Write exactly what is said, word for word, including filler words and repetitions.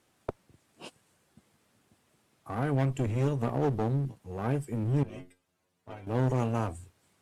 I want to hear the album Live in Munich by Laura Love.